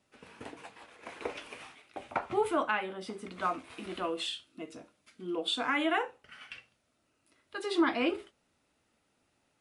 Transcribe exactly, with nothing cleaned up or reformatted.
Hoeveel eieren zitten er dan in de doos met de losse eieren? Dat is er maar één.